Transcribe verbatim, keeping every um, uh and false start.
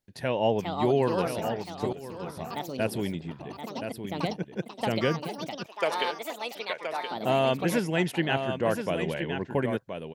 Tell all of tell your lessons. That's what, That's what we need you to do. That's what we need you to do. Sound good? Sounds good. This is Lamestream After Dark, by the way. Um, this is Lamestream After Dark, by the way. We're recording this, by the way.